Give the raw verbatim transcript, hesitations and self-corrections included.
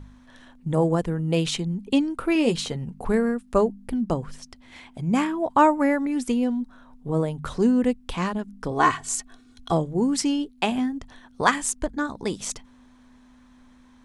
No other nation in creation queerer folk can boast, and now our rare museum will include a cat of glass, a woozy, and, last but not least,